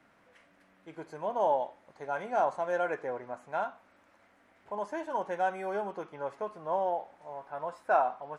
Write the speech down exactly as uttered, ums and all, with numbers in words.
いくつもの手紙が収められておりますが、この聖書の手紙を読む時の一つの楽しさ、面